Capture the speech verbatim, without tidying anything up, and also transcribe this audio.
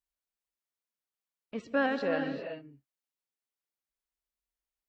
Aspersion.